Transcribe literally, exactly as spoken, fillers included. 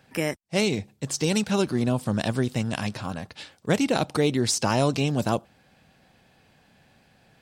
Hey, it's Danny Pellegrino from Everything Iconic. Ready to upgrade your style game without...